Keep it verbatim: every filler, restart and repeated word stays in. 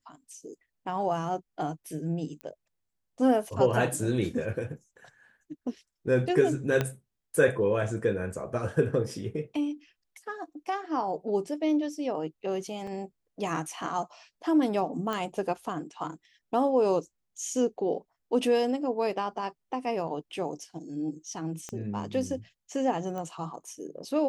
房子，然后我要呃紫米的，真的超赞的。我还紫米的，那可是、就是、那在国外是更难找到的东西。哎，刚好我这边就是有有一间雅茶，他们有卖这个饭团，然后我有试过，我觉得那个味道大大概有九成相似吧、嗯，就是吃起来真的超好吃的，所以